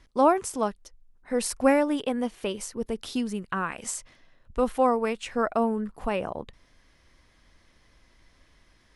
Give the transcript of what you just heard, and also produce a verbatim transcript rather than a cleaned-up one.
Lawrence looked her squarely in the face with accusing eyes, before which her own quailed.